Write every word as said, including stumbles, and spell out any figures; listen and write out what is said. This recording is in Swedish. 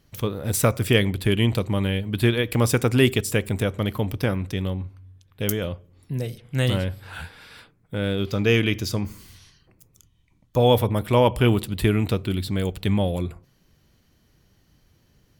För en certifiering betyder inte att man är... Betyder, kan man sätta ett likhetstecken till att man är kompetent inom det vi gör? Nej. Nej. Nej. Eh, utan det är ju lite som... Bara för att man klarar provet så betyder det inte att du liksom är optimal.